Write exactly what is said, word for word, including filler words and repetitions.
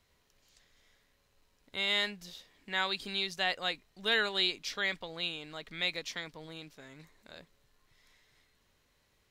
And now we can use that, like, literally trampoline, like, mega trampoline thing. Uh,